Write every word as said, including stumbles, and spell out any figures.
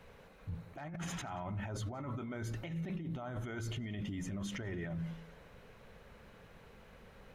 Bankstown has one of the most ethnically diverse communities in Australia.